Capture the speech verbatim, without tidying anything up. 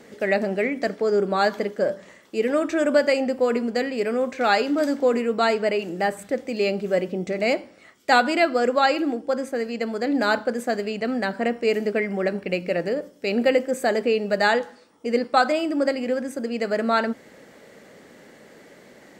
கழகங்கள் தற்போது ஒரு மாதத்திற்கு இருநூற்று இருபத்தைந்து கோடி முதல் இருநூற்று ஐம்பது கோடி ரூபாய் வரை நஷ்டத்தில் இயங்கி வருகின்றன. தவிர வருவாயில் முப்பது சதவீதம் முதல் நாற்பது சதவீதம் நகர பேருந்துகள் மூலம் கிடைக்கிறது. பெண்களுக்கு சலுகை என்பதால் இதில் பதினைந்து முதல் இருபது சதவீத வருமானம்